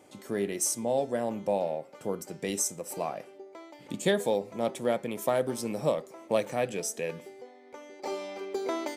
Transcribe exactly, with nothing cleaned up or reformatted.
to create a small round ball towards the base of the fly. Be careful not to wrap any fibers in the hook, like I just did.